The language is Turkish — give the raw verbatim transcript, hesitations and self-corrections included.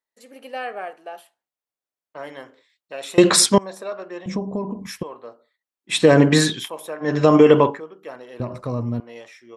bilgiler verdiler. Aynen. Ya şey kısmı mesela da beni çok korkutmuştu orada. İşte hani biz sosyal medyadan böyle bakıyorduk yani el altı kalanlar ne yaşıyor,